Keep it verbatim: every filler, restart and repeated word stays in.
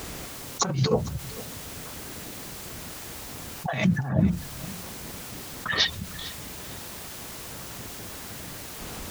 紙と。はい、はい。